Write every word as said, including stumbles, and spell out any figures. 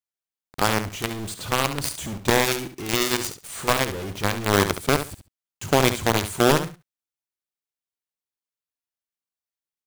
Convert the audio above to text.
I am James Thomas. Today is Friday, January the fifth, twenty twenty-four.